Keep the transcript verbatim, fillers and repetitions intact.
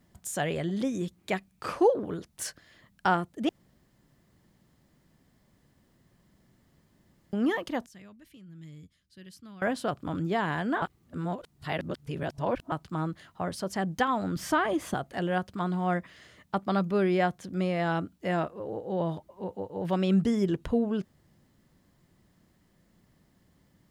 är lika coolt att det är många kretsar jag befinner mig i, så är det snarare så att man gärna att man har så att säga downsizat, eller att man har att man har börjat med eh, och, och, och, och vara med i en bilpool